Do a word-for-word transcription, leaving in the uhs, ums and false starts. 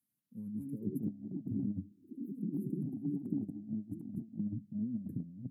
Und ich glaube,